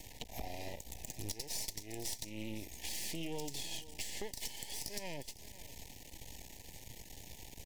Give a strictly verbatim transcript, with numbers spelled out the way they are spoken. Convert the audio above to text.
Uh, this is the field trip. Uh,